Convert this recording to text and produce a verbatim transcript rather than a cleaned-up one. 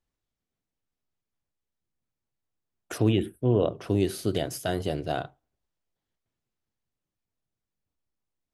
除以四，除以四点三，现在